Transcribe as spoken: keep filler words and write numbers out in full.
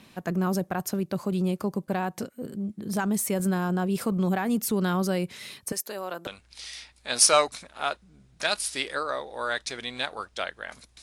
a tak naozaj pracovito chodí niekoľkokrát za mesiac na, na východnú hranicu, naozaj cestuje hore. And so uh, that's the arrow or activity network diagram.